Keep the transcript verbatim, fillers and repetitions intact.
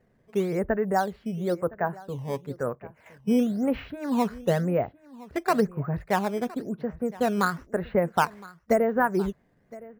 Je tady další díl podcastu Holky Talky. Mým dnešním hostem je, řekla bych kuchařka, hlavně taky účastnice Masterchefa, Tereza Vih.